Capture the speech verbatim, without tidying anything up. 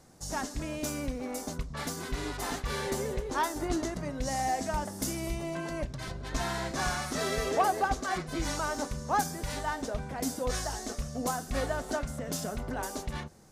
At me, and the living legacy. legacy. Of a mighty man of this land of Kaitotan, who has made a succession plan.